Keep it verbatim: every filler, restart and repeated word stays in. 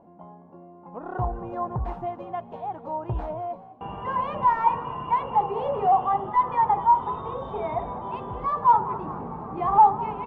Romeo ਨੂੰ ਕਿਸੇ ਦੀ ਨਾ ਘੇਰ ਗੋਰੀਏ। So hey guys, that's a video on Sunday on a competition. It's no competition. Yeah, okay.